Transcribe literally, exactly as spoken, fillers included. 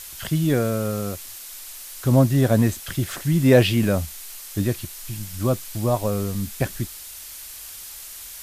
esprit, euh, comment dire, un esprit fluide et agile. C'est-à-dire qu'il doit pouvoir euh, percuter